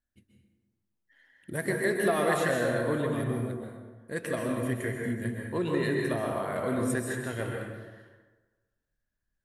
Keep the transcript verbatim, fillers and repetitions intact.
لكن اطلع يا باشا قول لي معلومة، اطلع قول لي فكرة جديدة، قول لي اطلع قول لي ازاي تشتغل.